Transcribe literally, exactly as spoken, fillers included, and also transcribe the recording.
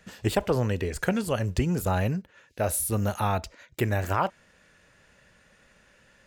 Ich habe da so eine Idee. Es könnte so ein Ding sein, dass so eine Art Generator